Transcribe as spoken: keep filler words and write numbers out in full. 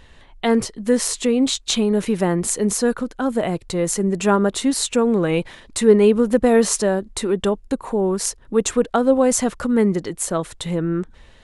And this strange chain of events encircled other actors in the drama too strongly to enable the barrister to adopt the course which would otherwise have commended itself to him.